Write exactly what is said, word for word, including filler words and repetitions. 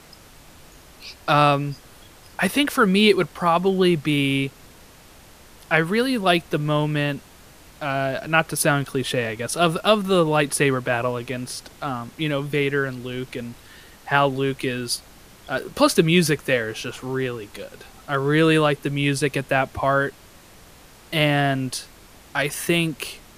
Um, I think for me, it would probably be I really like the moment, uh, not to sound cliche, I guess, of of the lightsaber battle against, um, you know, Vader and Luke, and how Luke is... Uh, plus the music there is just really good. I really like the music at that part, and I think